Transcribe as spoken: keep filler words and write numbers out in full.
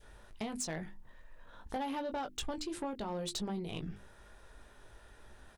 Answer: that I have about twenty-four dollars to my name.